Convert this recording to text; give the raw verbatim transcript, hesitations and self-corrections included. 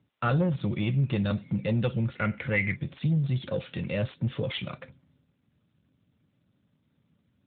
Alle soeben genannten Änderungsanträge beziehen sich auf den ersten Vorschlag.